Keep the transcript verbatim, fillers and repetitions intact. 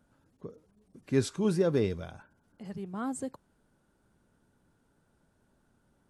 Che scusi aveva? E rimase